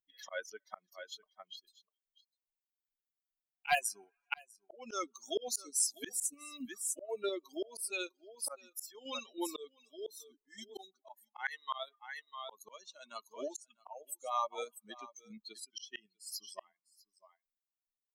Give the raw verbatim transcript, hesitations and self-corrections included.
die Kreise kannte ich noch nicht. Also, also ohne großes Wissen, ohne große Tradition, ohne große Übung auf einmal, einmal vor solch einer großen Aufgabe Mittelpunkt des Geschehens zu sein.